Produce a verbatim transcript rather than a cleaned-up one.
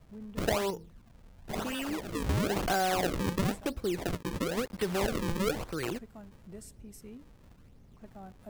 So, he uh, is the police officer, divorced three. Click on this P C. Click on